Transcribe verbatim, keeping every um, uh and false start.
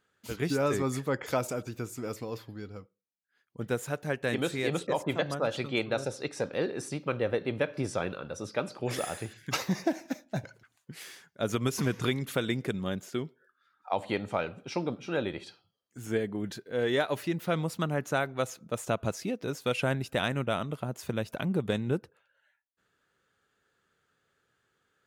Richtig. Ja, das war super krass, als ich das zum ersten Mal ausprobiert habe. Und das hat halt dein ihr müsst, C S S. Ihr müsst mal auf die Webseite gehen, dass das X M L ist, sieht man der, dem Webdesign an. Das ist ganz großartig. Also müssen wir dringend verlinken, meinst du? Auf jeden Fall. Schon, schon erledigt. Sehr gut. Äh, ja, auf jeden Fall muss man halt sagen, was, was da passiert ist. Wahrscheinlich der ein oder andere hat es vielleicht angewendet.